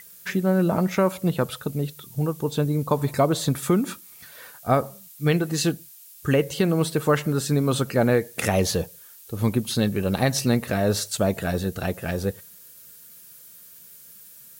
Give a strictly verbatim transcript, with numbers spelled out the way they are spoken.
verschiedene Landschaften. Ich habe es gerade nicht hundertprozentig im Kopf. Ich glaube, es sind fünf. Äh, wenn du diese Plättchen, du musst dir vorstellen, das sind immer so kleine Kreise. Davon gibt es entweder einen einzelnen Kreis, zwei Kreise, drei Kreise.